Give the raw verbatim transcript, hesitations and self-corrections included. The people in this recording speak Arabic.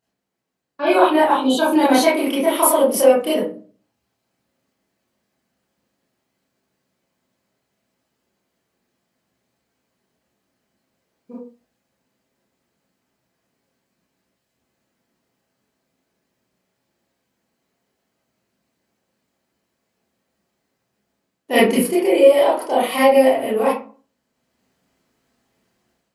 أيوه، إحنا إحنا شُفنا مشاكل كتير حصلت بسبب كده. إمم. طيب تفتكري إيه أكتر حاجة الواحد